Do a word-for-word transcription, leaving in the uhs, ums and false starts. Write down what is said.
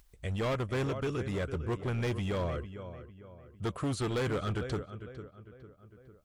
and yard availability at the Brooklyn Navy Yard. The cruiser later undertook